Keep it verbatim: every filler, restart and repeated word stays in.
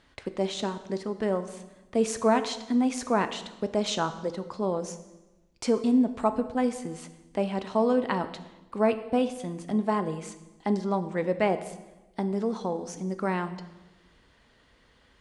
with their sharp little bills. They scratched and they scratched with their sharp little claws, till in the proper places they had hollowed out great basins and valleys and long river beds and little holes in the ground.